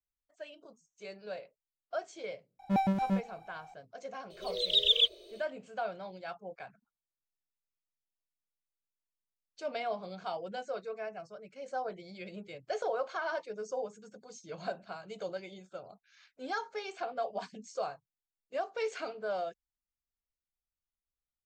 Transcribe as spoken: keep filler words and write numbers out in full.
声音不止尖锐，而且它非常大声，而且它很靠近你。你到底知道有那种压迫感吗？就没有很好。我那时候我就跟他讲说，你可以稍微离远一点，但是我又怕他觉得说我是不是不喜欢他，你懂那个意思吗？你要非常的婉转，你要非常的